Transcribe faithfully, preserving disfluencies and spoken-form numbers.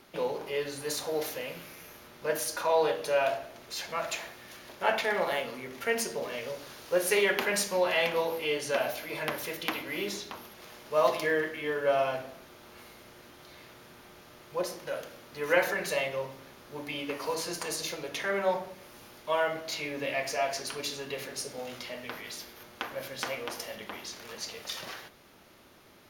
angle is this whole thing. Let's call it, uh, not, not terminal angle, your principal angle. Let's say your principal angle is uh, three hundred fifty degrees. Well, your, your uh, what's the, the reference angle would be the closest distance from the terminal arm to the x-axis, which is a difference of only ten degrees. Reference angle is ten degrees in this case.